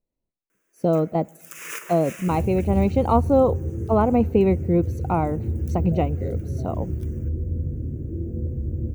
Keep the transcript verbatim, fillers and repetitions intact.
So that's uh, my favorite generation. Also, a lot of my favorite groups are second gen groups. So